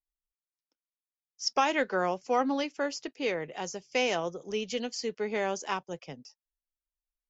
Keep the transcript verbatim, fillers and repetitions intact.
Spider-Girl formally first appeared as a failed Legion of Super-Heroes applicant.